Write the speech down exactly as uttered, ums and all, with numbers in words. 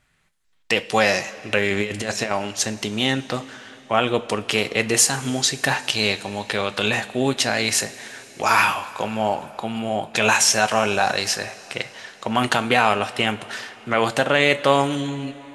te puede revivir ya sea un sentimiento o algo, porque es de esas músicas que como que tú le escuchas y dices, wow, como, como clase de rola, dices, que cómo han cambiado los tiempos. Me gusta el reggaetón